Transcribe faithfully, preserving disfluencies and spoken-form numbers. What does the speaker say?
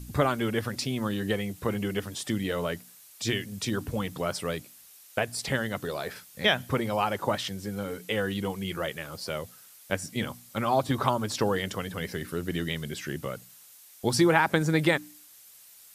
put onto a different team or you're getting put into a different studio, like to to your point, Bless, like that's tearing up your life and yeah. putting a lot of questions in the air you don't need right now. So that's, you know, an all too common story in twenty twenty-three for the video game industry, but we'll see what happens. And again,